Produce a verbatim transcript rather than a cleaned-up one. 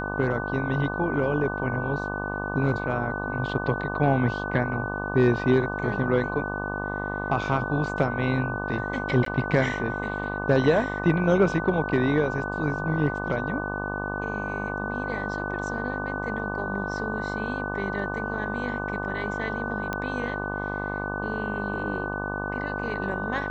pero aquí en México luego le ponemos nuestra, nuestro toque como mexicano, de decir, por ejemplo, ven Picante. con, ajá, justamente, el picante. ¿De allá tienen algo así como que digas, esto es muy extraño? Eh, mira, yo personalmente no como sushi, pero tengo amigas que por ahí salimos y piden. Y creo que lo más